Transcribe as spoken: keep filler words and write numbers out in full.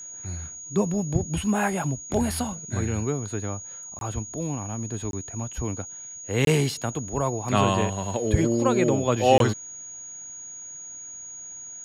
너 뭐 뭐 무슨 마약이야? 뭐 뽕했어? 네. 막 이러는 거예요. 그래서 제가 아 전 뽕은 안 합니다. 저 그 대마초. 그러니까 에이씨 난 또 뭐라고 하면서 아, 이제 되게 쿨하게 넘어가 주시고. 어.